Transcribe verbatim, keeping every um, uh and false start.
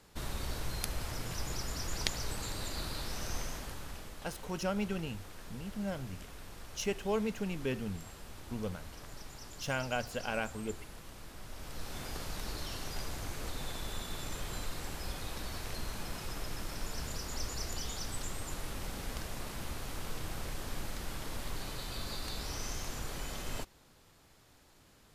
از کجا میدونی؟ میدونم دیگه. چطور میتونی بدونی؟ رو به من چند قطره عرق روی پی